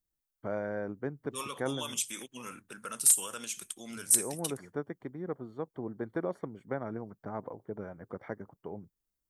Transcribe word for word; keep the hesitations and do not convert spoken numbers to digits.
فالبنت يقول لك هما بتتكلم. مش بيقوموا، البنات الصغيرة مش بتقوم مش للست بيقوموا الكبيرة. للستات الكبيرة بالظبط، والبنتين اصلا مش باين عليهم التعب او كده، يعني كانت حاجة كنت ام.